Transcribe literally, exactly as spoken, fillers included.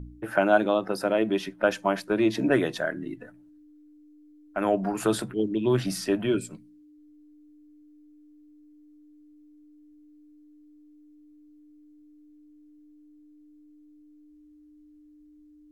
Fener, Galatasaray, Beşiktaş maçları için de geçerliydi. Hani o Bursasporluluğu hissediyorsun.